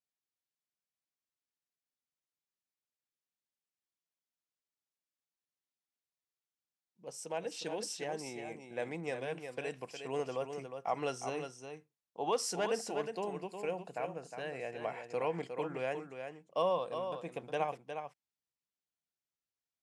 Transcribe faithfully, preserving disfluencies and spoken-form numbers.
بس بس معلش بُص معلش بُص يعني يعني لامين يامال لامين في فرقة يامال في فرقة برشلونة برشلونة دلوقتي دلوقتي عاملة عاملة إزاي، إزاي، وبُص بقى اللي وبُص أنتم بقى اللي أنتم قُلتهم دول قُلتهم فرقهم دول كانت عاملة فرقهم كانت عاملة إزاي، يعني إزاي، مع يعني مع احترامي احترامي لكُلّه يعني، لكُلّه يعني، آه، آه، إمبابي كان إمبابي بيلعب كان بيلعب